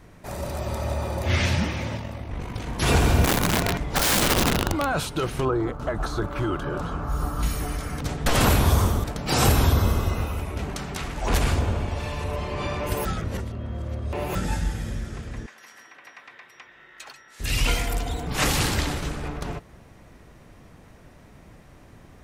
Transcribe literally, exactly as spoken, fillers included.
Masterfully executed.